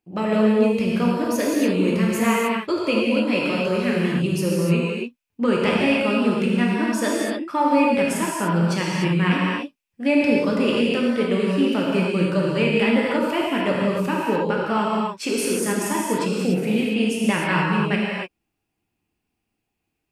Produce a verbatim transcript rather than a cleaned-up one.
Bao lâu nhưng thành công hấp dẫn nhiều người tham gia, ước tính mỗi ngày có tới hàng nghìn user mới. Bởi tại đây có nhiều tính năng hấp dẫn, kho game đặc sắc và ngập tràn khuyến mãi. Game thủ có thể yên tâm tuyệt đối khi vào tiền bởi cổng game đã được cấp phép hoạt động hợp pháp của Bacor, chịu sự giám sát của chính phủ Philippines đảm bảo minh bạch.